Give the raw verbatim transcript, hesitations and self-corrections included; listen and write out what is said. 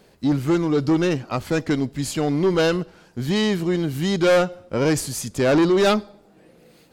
Il veut nous le donner afin que nous puissions nous-mêmes vivre une vie de ressuscité. Alléluia.